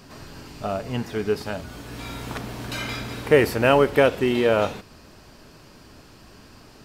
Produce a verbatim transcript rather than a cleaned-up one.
uh, in through this end. Okay, so now we've got the uh,